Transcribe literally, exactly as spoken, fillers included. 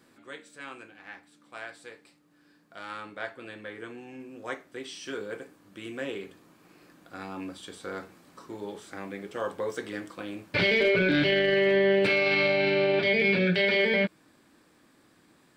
Great sounding axe, classic. Um, back when they made them like they should be made. Um, it's just a cool sounding guitar. Both again clean.